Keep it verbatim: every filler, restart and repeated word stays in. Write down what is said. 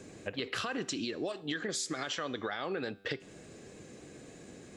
You cut it to eat it. What? You're going to smash it on the ground and then pick